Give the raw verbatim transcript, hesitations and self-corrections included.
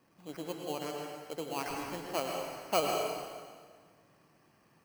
This is a reporter for the Washington Post. Post.